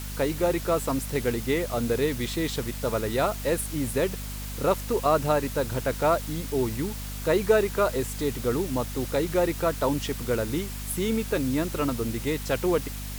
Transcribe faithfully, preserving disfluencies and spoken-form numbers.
ಕೈಗಾರಿಕಾ ಸಂಸ್ಥೆಗಳಿಗೆ ಅಂದರೆ ವಿಶೇಷ ವಿತ್ತ ವಲಯ ಎಸ್ಇಝೆಡ್, ರಫ್ತು ಆಧಾರಿತ ಘಟಕ ಇಒಯು, ಕೈಗಾರಿಕಾ ಎಸ್ಟೇಟ್ಗಳು ಮತ್ತು ಕೈಗಾರಿಕಾ ಟೌನ್ಶಿಪ್ಗಳಲ್ಲಿ ಸೀಮಿತ ನಿಯಂತ್ರಣದೊಂದಿಗೆ ಚಟುವಟಿಕೆ